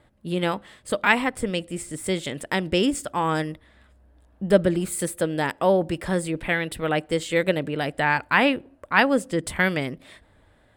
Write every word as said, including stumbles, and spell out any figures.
you know? So I had to make these decisions. And based on the belief system that, oh, because your parents were like this, you're going to be like that, I I was determined